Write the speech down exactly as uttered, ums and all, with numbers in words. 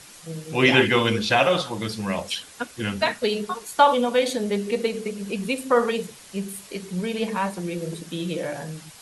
We'll either yeah. go in the shadows or we'll go somewhere else. You know? Exactly. You can't stop innovation. They, they, they exist for a reason. It's, it really has a reason to be here. And